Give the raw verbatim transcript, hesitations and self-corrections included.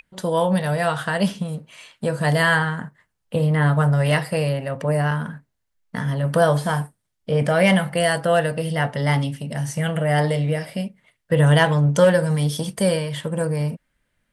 To Go me la voy a bajar y, y ojalá, eh, nada, cuando viaje lo pueda, nada, lo pueda usar. Eh, todavía nos queda todo lo que es la planificación real del viaje, pero ahora con todo lo que me dijiste, yo creo que